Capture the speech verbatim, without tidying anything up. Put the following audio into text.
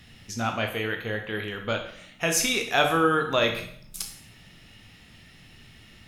He's not my favorite character here, but has he ever, like...